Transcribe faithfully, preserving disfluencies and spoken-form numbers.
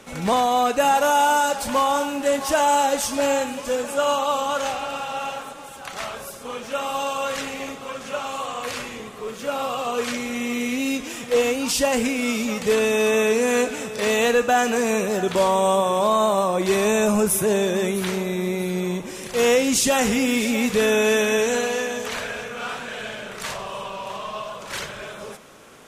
مادرت مانده چشم انتظارت، از کجایی کجایی کجایی ای شهید اربن اربای حسینی، ای شهید